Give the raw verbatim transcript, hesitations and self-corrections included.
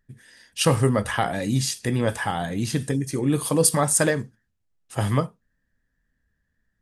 شهر ما تحققيش، التاني ما تحققيش، التالت يقول لك خلاص مع السلامة. فاهمة؟